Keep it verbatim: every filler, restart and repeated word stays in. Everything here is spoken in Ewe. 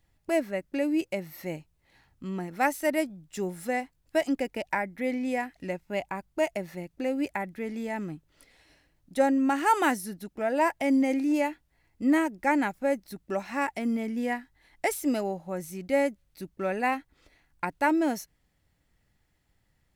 kpeve kple wuieve me va se ɖe dzove ƒe ŋkeke adrelia le ƒe akpe eve kple wuiadrelia me. John Mahama zu dukplɔla enelia na Ghana ƒe dukplɔha enelia esime wòxɔ zi ɖe dukplɔla Atamils